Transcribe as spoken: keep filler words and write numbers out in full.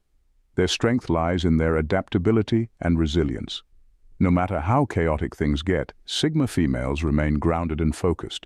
Their strength lies in their adaptability and resilience. No matter how chaotic things get, Sigma females remain grounded and focused.